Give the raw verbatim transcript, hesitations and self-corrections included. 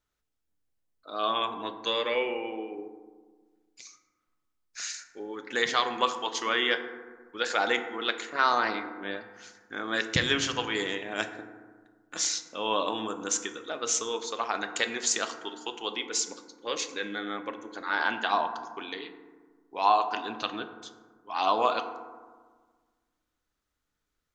اه نضاره و... وتلاقي شعره ملخبط شويه، وداخل عليك بيقول لك هاي، ما, ما يتكلمش طبيعي. هو هم الناس كده. لا بس هو بصراحه انا كان نفسي اخطو الخطوه دي بس ما خطيتهاش، لان انا برضو كان ع- عندي عائق الكليه، وعائق الانترنت، وعوائق.